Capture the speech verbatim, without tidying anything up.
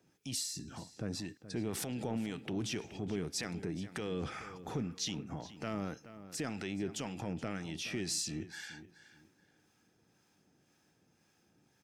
一时哈，但是这个风光没有多久，会不会有这样的一个困境哈？当然，这样的一个状况，当然也确实。